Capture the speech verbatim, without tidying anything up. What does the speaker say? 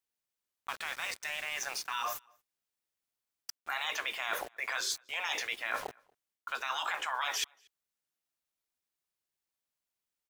But with these D Ds and stuff, they need to be careful, because you need to be careful, because they're looking to arrange